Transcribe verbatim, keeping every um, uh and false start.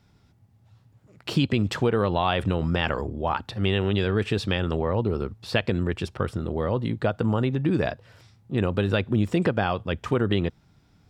keeping Twitter alive no matter what. I mean, when you're the richest man in the world or the second richest person in the world, you've got the money to do that. You know, but it's like when you think about like Twitter being a